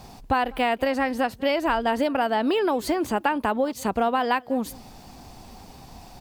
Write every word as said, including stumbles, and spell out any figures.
perquè tres anys després, al desembre de mil nou-cents setanta-vuit, s'aprova la Constitució.